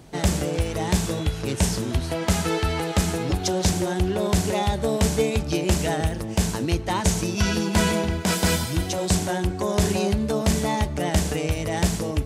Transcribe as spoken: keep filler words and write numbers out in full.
Carrera con Jesús. Muchos no han logrado de llegar a meta así. Muchos van corriendo la carrera con